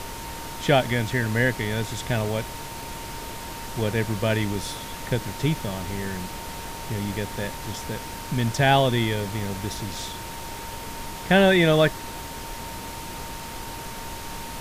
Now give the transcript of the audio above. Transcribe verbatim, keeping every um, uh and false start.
shotguns here in America. You know, this is kind of what what everybody was cut their teeth on here, and you know, you got that just that mentality of, you know, this is kind of, you know, like